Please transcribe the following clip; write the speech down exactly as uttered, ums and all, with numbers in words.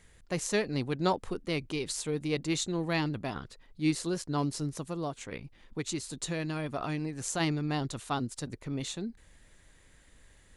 They certainly would not put their gifts through the additional roundabout, useless nonsense of a lottery, which is to turn over only the same amount of funds to the Commission.